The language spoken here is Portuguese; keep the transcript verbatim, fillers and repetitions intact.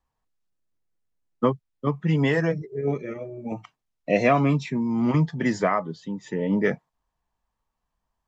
No, no primeiro, eu, eu- é realmente muito brisado, assim, você ainda